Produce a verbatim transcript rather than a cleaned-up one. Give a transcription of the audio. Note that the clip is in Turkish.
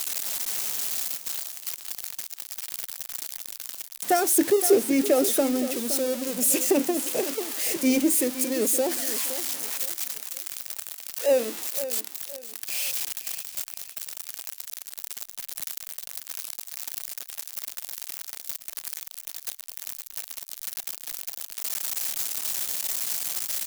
Tamam, sıkıntı yok. Bir iki alışkanlığın için sorabiliriz. İyi hissettiriyorsa. Evet, evet, evet.